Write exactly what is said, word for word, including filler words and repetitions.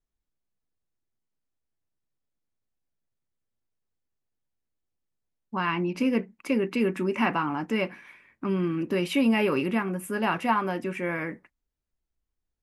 哇，你这个这个这个主意太棒了，对，嗯，对，是应该有一个这样的资料，这样的就是